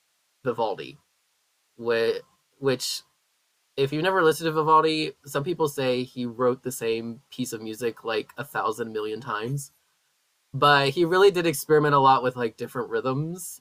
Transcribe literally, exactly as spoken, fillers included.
Vivaldi, which, if you've never listened to Vivaldi, some people say he wrote the same piece of music like a thousand million times. But he really did experiment a lot with like different rhythms